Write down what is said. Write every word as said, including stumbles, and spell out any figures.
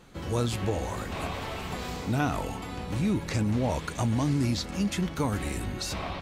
was born. Now, you can walk among these ancient guardians